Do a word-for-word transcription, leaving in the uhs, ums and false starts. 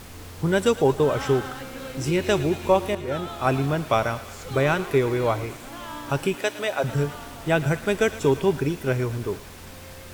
हुन जो पोटो अशोक जीअं त वुडकॉक ऐं ॿियनि आलिमनि पारां बयानु कयो वियो आहे, हक़ीक़त में अधु या घटि में घटि चोथों ग्रीक रहियो हूंदो।